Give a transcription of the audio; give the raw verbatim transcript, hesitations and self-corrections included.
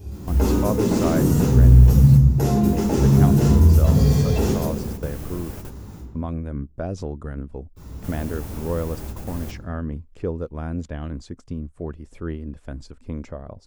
On his father's side, his Grenvilles gave account of themselves in such cause as they approved. Among them Basil Grenville, commander of the Royalist Cornish army, killed at Lansdowne in sixteen forty-three in defence of King Charles.